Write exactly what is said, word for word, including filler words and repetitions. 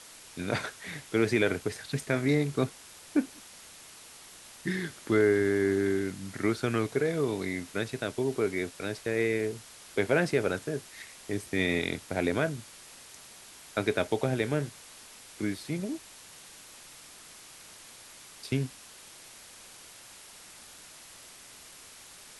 No, pero si la respuesta no está bien, co- pues ruso no creo, y Francia tampoco, porque Francia es, pues Francia, francés, este, pues alemán, aunque tampoco es alemán, pues sí, ¿no? Sí.